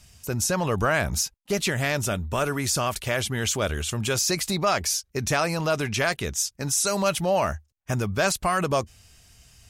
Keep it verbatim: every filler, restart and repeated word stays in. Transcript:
than similar brands. Get your hands on buttery soft cashmere sweaters from just sixty bucks, Italian leather jackets, and so much more. And the best part about